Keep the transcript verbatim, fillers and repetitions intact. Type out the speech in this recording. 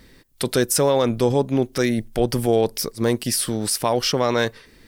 Toto je celé len dohodnutý podvod, zmenky sú sfalšované.